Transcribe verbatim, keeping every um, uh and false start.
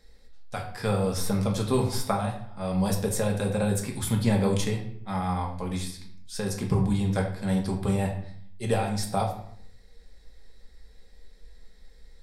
Tak jsem tam, co tu stane. Moje specialita je teda vždycky usnutí na gauči a pak když se vždycky probudím, tak není to úplně ideální stav.